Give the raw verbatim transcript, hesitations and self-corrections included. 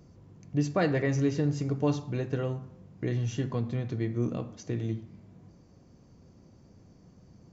Despite the cancellation, Singapore's bilateral relationship continue to be built up steadily